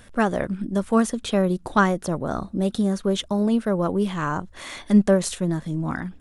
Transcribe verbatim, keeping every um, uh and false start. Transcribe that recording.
Brother, the force of charity quiets our will, making us wish only for what we have and thirst for nothing more.